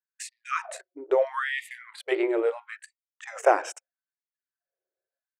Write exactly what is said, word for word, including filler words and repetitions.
But don't worry if I'm speaking a little bit too fast.